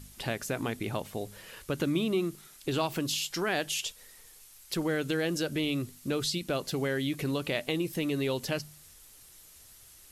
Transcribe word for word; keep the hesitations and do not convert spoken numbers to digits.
text, that might be helpful. But the meaning is often stretched to where there ends up being no seatbelt, to where you can look at anything in the Old Testament